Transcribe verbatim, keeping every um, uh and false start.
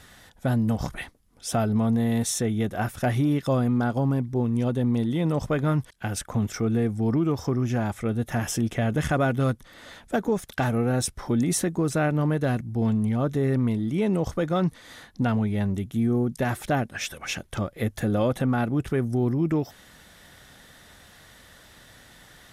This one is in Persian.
و نخبه. سلمان سید افقهی، قائم مقام بنیاد ملی نخبگان، از کنترل ورود و خروج افراد تحصیل کرده خبر داد و گفت قرار است پلیس گذرنامه در بنیاد ملی نخبگان نمایندگی و دفتر داشته باشد تا اطلاعات مربوط به ورود و